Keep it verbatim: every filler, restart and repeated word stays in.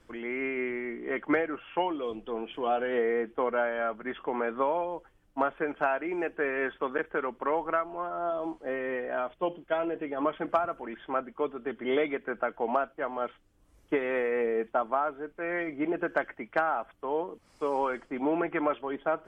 Εκ μέρους όλων των Σουαρέ τώρα βρίσκομαι εδώ. Μας ενθαρρύνετε στο δεύτερο πρόγραμμα. Ε, αυτό που κάνετε για μας είναι πάρα πολύ σημαντικό, το ότι επιλέγετε τα κομμάτια μας και τα βάζετε. Γίνεται τακτικά αυτό. Το εκτιμούμε και μας βοηθάτε